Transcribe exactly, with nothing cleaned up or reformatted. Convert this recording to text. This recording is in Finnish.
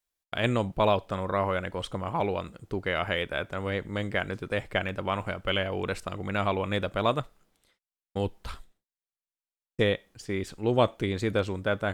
En ole palauttanut rahojani, koska mä haluan tukea heitä, että menkää nyt ja tehkää niitä vanhoja pelejä uudestaan, kun minä haluan niitä pelata. Mutta se siis luvattiin sitä sun tätä,